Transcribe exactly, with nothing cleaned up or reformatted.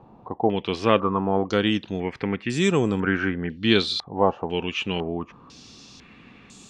какому-то заданному алгоритму в автоматизированном режиме без вашего ручного учета,